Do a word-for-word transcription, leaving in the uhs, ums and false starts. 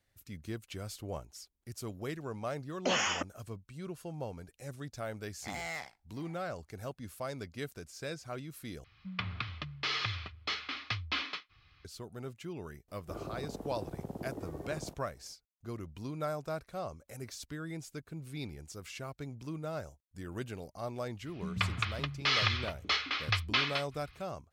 If you give just once, it's a way to remind your loved one of a beautiful moment every time they see it. Blue Nile can help you find the gift that says how you feel. Assortment of jewelry of the highest quality at the best price. Go to Blue Nile dot com and experience the convenience of shopping Blue Nile, the original online jeweler since nineteen ninety-nine. That's Blue Nile dot com.